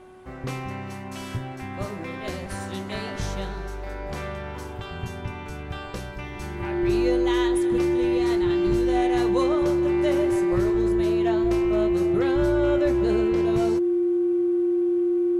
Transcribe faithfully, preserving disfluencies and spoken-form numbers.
for a destination. I realized quickly, and I knew that I would, that this world was made up of a brotherhood of